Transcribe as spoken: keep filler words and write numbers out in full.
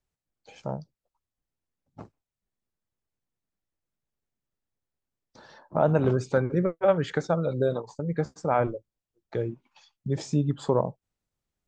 مش عارف. انا اللي مستنيه بقى مش كاس العالم للانديه، انا مستني كاس العالم الجاي. نفسي يجي بسرعه.